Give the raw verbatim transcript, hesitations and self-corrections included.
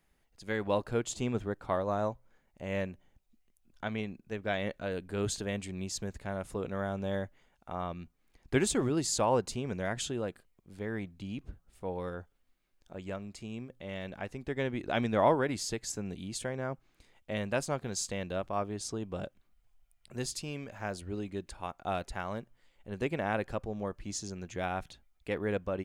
It's a very well-coached team with Rick Carlisle. And, I mean, they've got a ghost of Andrew Neesmith kind of floating around there. Um, they're just a really solid team, and they're actually, like, very deep for a young team. And I think they're going to be – I mean, they're already sixth in the East right now. And that's not going to stand up, obviously, but this team has really good ta- uh, talent. And if they can add a couple more pieces in the draft, get rid of Buddy